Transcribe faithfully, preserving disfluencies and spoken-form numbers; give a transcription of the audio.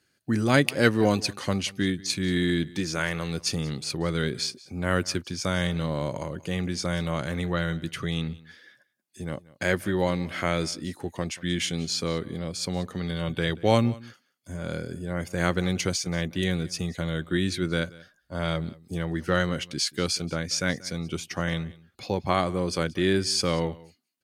We like everyone to contribute to design on the team. So whether it's narrative design or, or game design or anywhere in between, you know, everyone has equal contributions. So, you know, someone coming in on day one, uh, you know, if they have an interesting idea and the team kind of agrees with it, um, you know, we very much discuss and dissect and just try and pull apart of those ideas. So